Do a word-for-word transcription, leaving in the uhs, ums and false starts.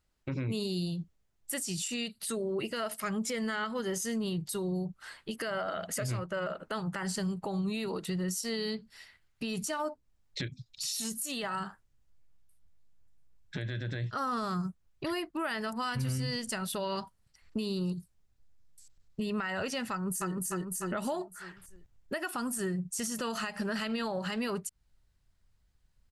嗯哼。你自己去租一个房间啊，或者是你租一个小小嗯哼。的那种单身公寓，我觉得是比较就实际啊。对对对对。嗯，因为不然的话，就嗯。是讲说你你买了一间房子，然后那个房子其实都还可能还没有还没有